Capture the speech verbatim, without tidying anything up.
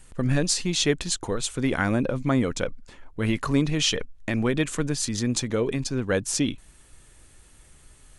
From hence he shaped his course for the island of Mayotta, where he cleaned his ship and waited for the season to go into the Red Sea.